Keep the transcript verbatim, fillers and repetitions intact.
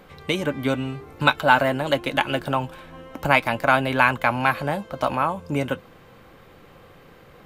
นี่รถยนต์มัคลาเรนนั่งได้เกิดดังในขนมภายในขังกรอยในลานกำมานะประตอเมาเมียนรถ